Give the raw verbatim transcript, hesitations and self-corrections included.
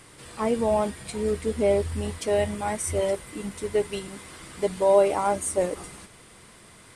"I want you to help me turn myself into the wind," the boy answered.